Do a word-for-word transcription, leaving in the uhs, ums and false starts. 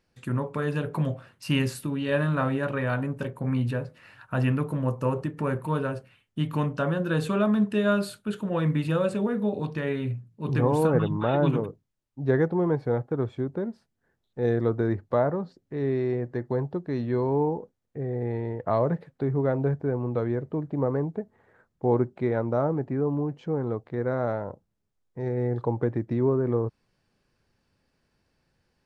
que uno puede ser como si estuviera en la vida real, entre comillas, haciendo como todo tipo de cosas. Y contame, Andrés, ¿solamente has pues como enviciado a ese juego o te, o te No, gustan más los juegos? O qué? hermano, ya que tú me mencionaste los shooters, eh, los de disparos, eh, te cuento que yo eh, ahora es que estoy jugando este de mundo abierto últimamente, porque andaba metido mucho en lo que era eh, el competitivo de los